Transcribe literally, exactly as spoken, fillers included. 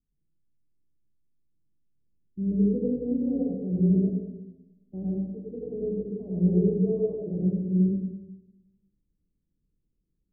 Muita gente não gosta, sabia? Acho que por conta do sabor, igual o macarrão, assim.